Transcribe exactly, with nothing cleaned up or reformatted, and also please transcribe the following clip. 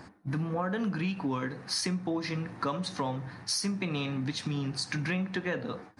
The modern Greek word "symposium" comes from "sympinein", which means "to drink together".